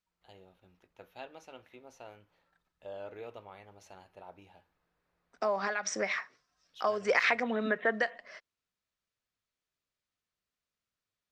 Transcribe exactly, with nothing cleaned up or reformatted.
ايوه فهمتك. طب هل مثلا في مثلا آه، رياضة معينة مثلا هتلعبيها؟ اه هلعب سباحة. اه اشمعنى دي حاجة السباحة؟ مهمة تصدق.